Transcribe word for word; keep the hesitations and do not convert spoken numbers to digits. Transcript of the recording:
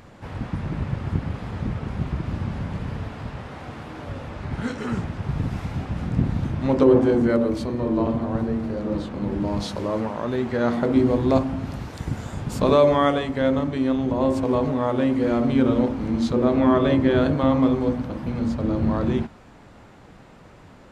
متوجه زيارة صلى الله عليك يا رسول الله سلام عليك يا حبيب الله سلام عليك يا نبي الله سلام عليك يا أمير المؤمنين سلام عليك يا إمام المتقين سلام عليك